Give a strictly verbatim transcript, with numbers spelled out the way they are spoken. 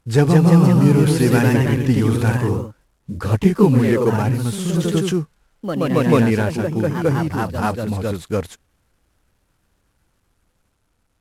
जब म मेरो सेवानिवृत्ति योजनाको घटेको मूल्यको बारेमा सोच्दछु, म निराशाको गहिरो भाव महसुस गर्छु।